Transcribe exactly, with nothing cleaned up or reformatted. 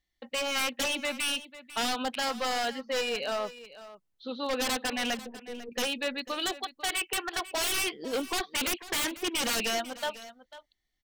कहते हैं कहीं पे भी अ, मतलब अ, जैसे अ, सुसु वगैरह करने लग जाते हैं, कहीं पे भी कोई मतलब कुछ तरीके मतलब कोई उनको सिविक सेंस ही नहीं रह गया है मतलब